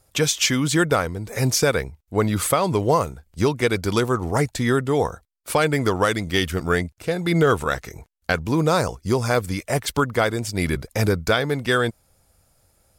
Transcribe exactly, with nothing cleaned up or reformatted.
Just choose your diamond and setting. When you've found the one, you'll get it delivered right to your door. Finding the right engagement ring can be nerve-wracking. At Blue Nile, you'll have the expert guidance needed and a diamond guarantee.